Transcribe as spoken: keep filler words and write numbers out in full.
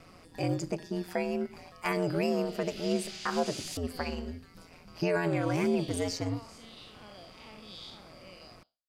into the keyframe, and green for the ease out of the keyframe. Here on your landing position,